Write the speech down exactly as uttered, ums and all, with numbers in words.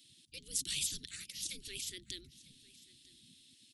It was by some accident I sent them.